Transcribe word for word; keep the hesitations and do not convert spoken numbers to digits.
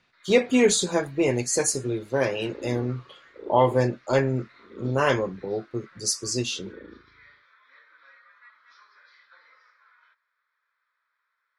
He appears to have been excessively vain and of an unamiable disposition.